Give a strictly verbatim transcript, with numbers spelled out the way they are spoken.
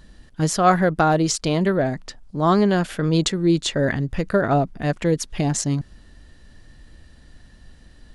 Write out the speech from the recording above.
I saw her body stand erect, long enough for me to reach her and pick her up after its passing.